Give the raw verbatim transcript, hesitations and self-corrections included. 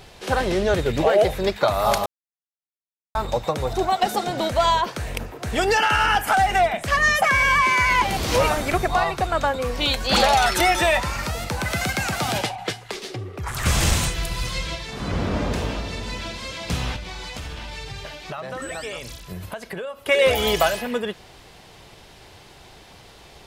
사랑 윤열이도 누가 어? 있겠습니까? 어? 어떤 거? 도망갈 수 없는 노바. 윤열아 살아야 돼. 살아야 돼. 와, 이렇게 빨리 아. 끝나다니. 지지. 자, 지지. 남자들의 네, 게임. 음. 사실 그렇게 이 많은 팬분들이